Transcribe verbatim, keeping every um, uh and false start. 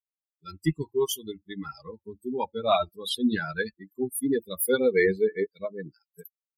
L'antico corso del Primaro continuò peraltro a segnare il confine tra Ferrarese e Ravennate.